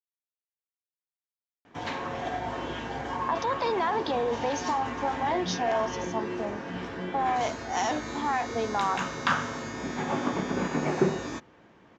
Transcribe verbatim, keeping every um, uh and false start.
I thought they navigated based on wind trails or something, but apparently not.